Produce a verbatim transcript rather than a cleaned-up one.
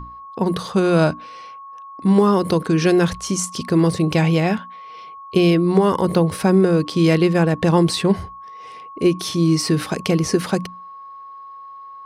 entre euh, moi en tant que jeune artiste qui commence une carrière et moi en tant que femme qui allait vers la péremption et qui, se fra- qui allait se fracasser